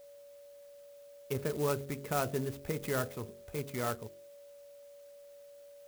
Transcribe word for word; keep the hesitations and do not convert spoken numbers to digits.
if it was because in this patriarchal patriarchal